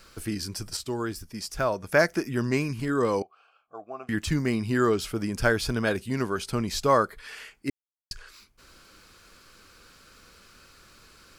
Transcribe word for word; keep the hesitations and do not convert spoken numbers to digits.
and to the stories that these tell. The fact that your main hero, or one of your two main heroes for the entire cinematic universe, Tony Stark, is